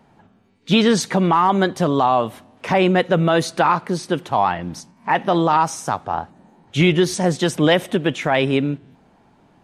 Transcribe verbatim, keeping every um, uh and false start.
Jesus' commandment to love came at the most darkest of times, at the Last Supper. Judas has just left to betray him.